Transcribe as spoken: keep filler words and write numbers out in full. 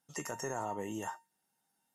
Zutik atera gabe ia.